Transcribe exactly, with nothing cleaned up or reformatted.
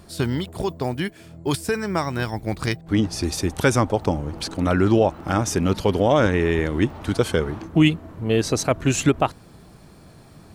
ce micro tendu aux Seine-et-Marnais rencontrés. Oui, c'est, c'est très important, oui, puisqu'on a le droit, hein, c'est notre droit et oui, tout à fait, oui. Oui, mais ça sera plus le parti.